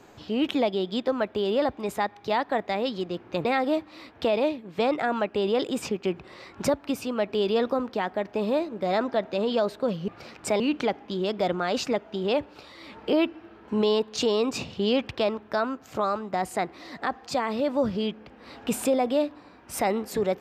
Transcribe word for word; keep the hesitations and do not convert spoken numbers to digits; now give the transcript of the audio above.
Heat लगेगी तो material अपने साथ क्या करता है ये देखते हैं। आगे कह रहे when a material is heated, जब किसी मटेरियल को हम क्या करते हैं, गर्म करते हैं या उसको हीट लगती है, गरमाइश लगती है, इट में change heat can come from the सन। अब चाहे वो हीट किससे लगे, सन सूरज